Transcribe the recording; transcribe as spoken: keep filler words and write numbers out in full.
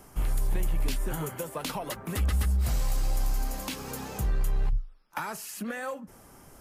Think he can sit with us, I call a blitz. I smell